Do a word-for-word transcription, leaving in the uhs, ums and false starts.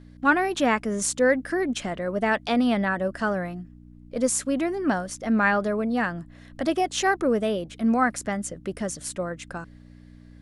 Monterey Jack is a stirred curd cheddar without any annatto coloring. It is sweeter than most and milder when young, but it gets sharper with age and more expensive because of storage costs.